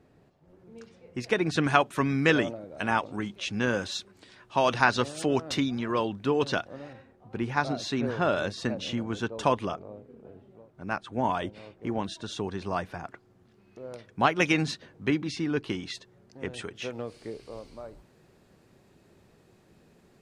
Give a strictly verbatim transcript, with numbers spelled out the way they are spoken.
He's getting some help from Millie, an outreach nurse. Hod has a fourteen-year-old daughter, but he hasn't seen her since she was a toddler. And that's why he wants to sort his life out. Mike Liggins, B B C Look East, Ipswich.